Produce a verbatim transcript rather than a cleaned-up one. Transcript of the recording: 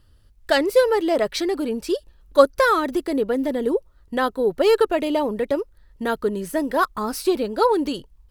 కన్స్యూమర్ల రక్షణ గురించి కొత్త ఆర్థిక నిబంధనలు నాకు ఉపయోగపడేలా ఉండటం నాకు నిజంగా ఆశ్చర్యంగా ఉంది.